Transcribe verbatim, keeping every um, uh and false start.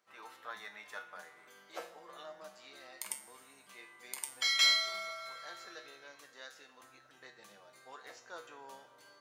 टिओफ्रा ये नहीं चल पाएगी। एक और अलामत ये है कि मुर्गी के पेट में दर्द होगा और ऐसे लगेगा कि जैसे मुर्गी अंडे देने वाली, और इसका जो